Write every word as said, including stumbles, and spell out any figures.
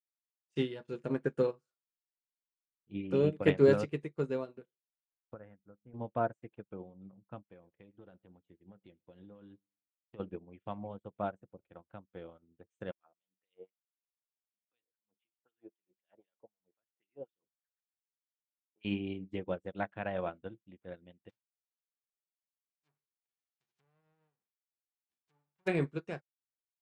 Sí, absolutamente todo. Todo Y y, el por que tuve ejemplo chiquiticos de Bandol. por ejemplo, Timo Parce, que fue un un campeón que durante muchísimo tiempo en LOL se volvió muy famoso, parce, porque era un campeón de extremadamente, pues, muy chistoso de utilizar y era como muy fastidioso. Y llegó a ser la cara de Bundle, literalmente. Por ejemplo, te